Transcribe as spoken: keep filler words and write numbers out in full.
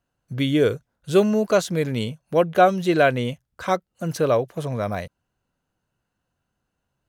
बियो जम्मू-काश्मीरनि बडगाम जिलानि खाग ओनसोलाव फसंजानाय।